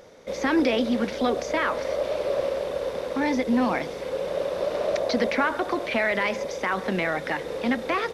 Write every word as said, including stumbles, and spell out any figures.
Someday he would float south. Or is it north? To the tropical paradise of South America in a bath.